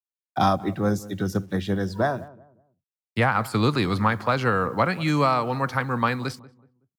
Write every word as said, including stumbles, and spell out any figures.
Uh, it was it was a pleasure as well. Yeah, absolutely. It was my pleasure. Why don't you uh, one more time remind listeners